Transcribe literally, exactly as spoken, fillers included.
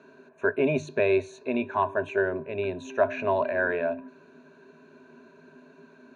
for any space, any conference room, any instructional area.